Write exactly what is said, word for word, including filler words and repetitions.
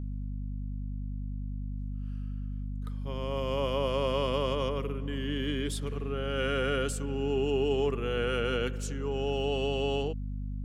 Carnis resurrectio